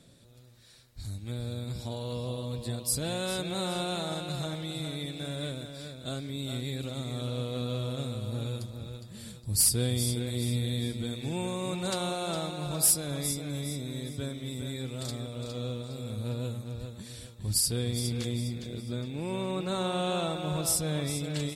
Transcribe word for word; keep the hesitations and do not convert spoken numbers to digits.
همه حاجت من همینه امیرم، حسینی بمونم حسینی بمیرم، حسینی بمونم حسینی